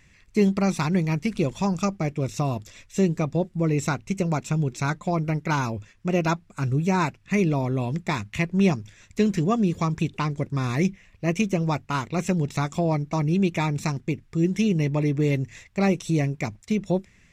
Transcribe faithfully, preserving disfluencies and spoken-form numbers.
จึงประสานหน่วยงานที่เกี่ยวข้องเข้าไปตรวจสอบซึ่งก็พบบริษัทที่จังหวัดสมุทรสาครดังกล่าวไม่ได้รับอนุญาตให้หล่อหลอมกากแคดเมียมจึงถือว่ามีความผิดตามกฎหมายและที่จังหวัดตากและสมุทรสาครตอนนี้มีการสั่งปิดพื้นที่ในบริเวณใกล้เคียงกับที่พบ